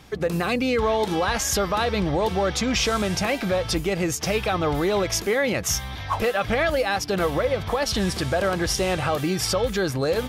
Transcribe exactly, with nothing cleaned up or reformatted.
The ninety-year-old last surviving World War Two Sherman tank vet to get his take on the real experience. Pitt apparently asked an array of questions to better understand how these soldiers live,